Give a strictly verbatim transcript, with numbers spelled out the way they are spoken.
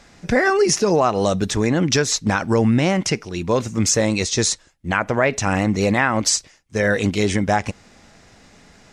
Apparently still a lot of love between them, just not romantically. Both of them saying it's just not the right time. They announced their engagement back in